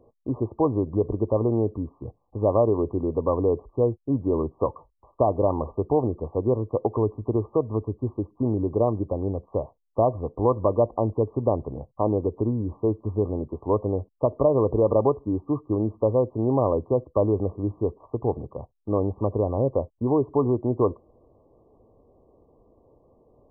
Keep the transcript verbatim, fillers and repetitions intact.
Их используют для приготовления пищи, заваривают или добавляют в чай и делают сок. В ста граммах шиповника содержится около четыреста двадцать шесть миллиграмм витамина С. Также плод богат антиоксидантами, омега три и шесть жирными кислотами. Как правило, при обработке и сушке уничтожается немалая часть полезных веществ шиповника. Но, несмотря на это, его используют не только